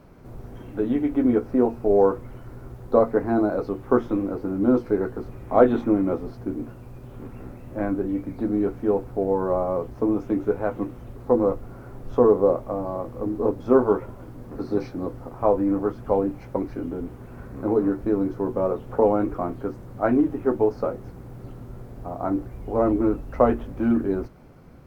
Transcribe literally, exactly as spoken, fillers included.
that you could give me a feel for Doctor Hanna as a person, as an administrator, because I just knew him as a student, and that you could give me a feel for uh, some of the things that happened from a sort of a uh, observer position of how the University College functioned and, and what your feelings were about it, pro and con, because I need to hear both sides. Uh, I'm, what I'm going to try to do is